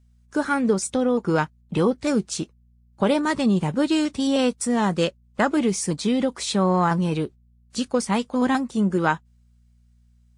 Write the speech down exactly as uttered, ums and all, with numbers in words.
クハンドストロークは両手打ち。これまでに ダブリューティーエー ツアーでダブルスじゅうろく勝を挙げる。自己最高ランキングは